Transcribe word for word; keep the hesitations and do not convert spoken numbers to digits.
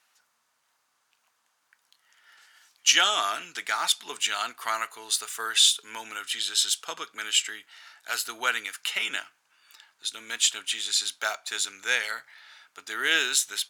John, the Gospel of John, chronicles the first moment of Jesus' public ministry as the wedding of Cana. There's no mention of Jesus' baptism there, but there is this